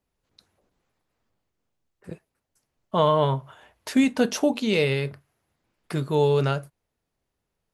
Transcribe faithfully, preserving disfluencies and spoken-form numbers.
그, 어, 트위터 초기에 그거나